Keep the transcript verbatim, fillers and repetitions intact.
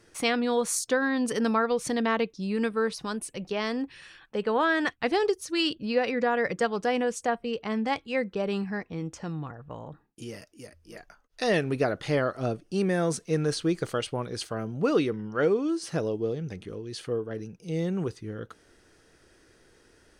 Samuel Stearns in the Marvel Cinematic Universe once again. They go on, I found it sweet. You got your daughter a Devil Dino stuffy and that you're getting her into Marvel. Yeah, yeah, yeah. And we got a pair of emails in this week. The first one is from William Rose. Hello, William. Thank you always for writing in with your